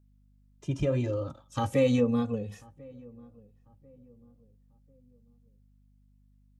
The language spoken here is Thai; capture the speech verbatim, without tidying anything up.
ที่เที่ยวเยอะคาเฟ่เยอะมากเลย